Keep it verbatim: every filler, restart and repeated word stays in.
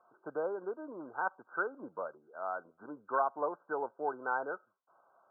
today, and they didn't even have to trade anybody. Uh, Jimmy Garoppolo, still a forty-niner.